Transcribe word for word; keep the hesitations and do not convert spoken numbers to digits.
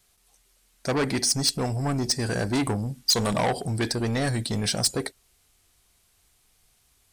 Dabei geht es nicht nur um humanitäre Erwägungen, sondern auch um veterinärhygienische Aspekte.